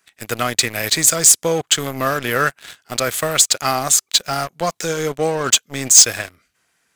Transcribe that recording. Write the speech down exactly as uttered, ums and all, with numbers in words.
in the nineteen eighties. I spoke to him earlier and I first asked uh, what the award means to him.